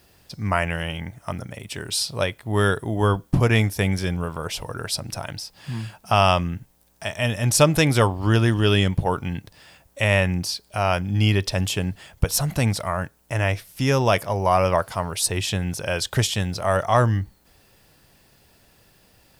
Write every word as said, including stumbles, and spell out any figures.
minoring on the majors. Like we're we're putting things in reverse order sometimes. Mm. Um, and, and some things are really, really important and uh, need attention, but some things aren't. And I feel like a lot of our conversations as Christians are are